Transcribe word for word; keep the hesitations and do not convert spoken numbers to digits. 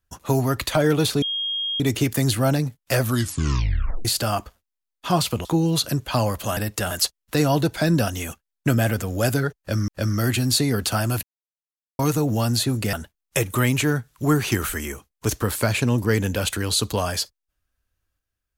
who work tirelessly to keep things running, every stop. Hospital, schools, and power plant at Dunce. They all depend on you. No matter the weather, em- emergency, or time of or the ones who get. At Grainger, we're here for you with professional-grade industrial supplies.